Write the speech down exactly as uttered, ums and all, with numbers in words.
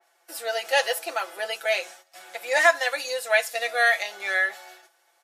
This is really good. This came out really great. If you have never used rice vinegar in your